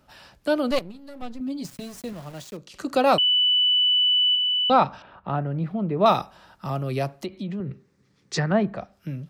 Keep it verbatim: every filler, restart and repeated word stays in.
なのでみんな真面目に先生の話を聞くからがあの日本ではあのやっているんじゃないか、うん、